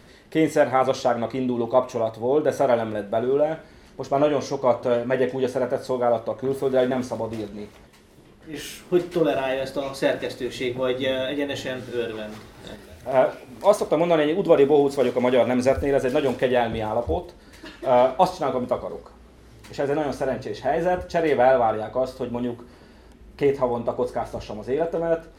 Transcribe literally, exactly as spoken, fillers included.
Kényszerházasságnak induló kapcsolat volt, de szerelem lett belőle. Most már nagyon sokat megyek úgy a szeretett szolgálattal külföldre, hogy nem szabad írni. És hogy tolerálja ezt a szerkesztőség, vagy egyenesen örvend? Azt szoktam mondani, hogy egy udvari bohóc vagyok a Magyar Nemzetnél, ez egy nagyon kegyelmi állapot. Azt csinálok, amit akarok. És ez egy nagyon szerencsés helyzet. Cserébe elvárják azt, hogy mondjuk két havonta kockáztassam az életemet,